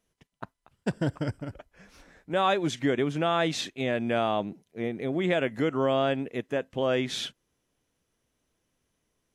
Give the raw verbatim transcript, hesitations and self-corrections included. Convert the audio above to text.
No, it was good. It was nice, and, um, and and we had a good run at that place.